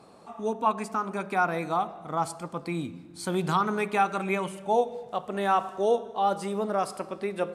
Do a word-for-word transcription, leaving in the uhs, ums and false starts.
वो पाकिस्तान का क्या रहेगा, राष्ट्रपति। संविधान में क्या कर लिया उसको, अपने आप को आजीवन राष्ट्रपति जब